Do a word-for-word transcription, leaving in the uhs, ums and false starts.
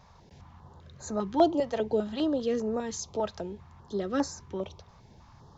В свободное дорогое время я занимаюсь спортом. Для вас спорт.